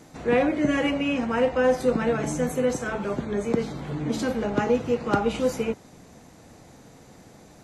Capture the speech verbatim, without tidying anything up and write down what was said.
private इदारे में हमारे पास जो हमारे वाइस चांसलर साहब डॉक्टर नजीर अशरफ लंगारी के ख्वाहिशों से